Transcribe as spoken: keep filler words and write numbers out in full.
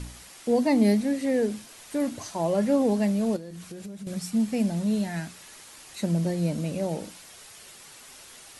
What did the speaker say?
我感觉就是就是跑了之后，我感觉我的比如说什么心肺能力啊什么的也没有